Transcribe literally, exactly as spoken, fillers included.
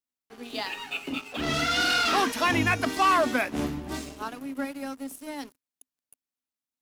Yeah. Oh, Tiny, not the flower bed! How do we radio this in?